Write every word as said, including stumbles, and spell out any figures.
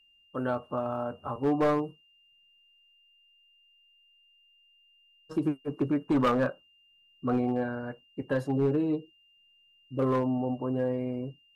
Pendapat aku bang, masih lima puluh lima puluh bang ya. Mengingat kita sendiri belum mempunyai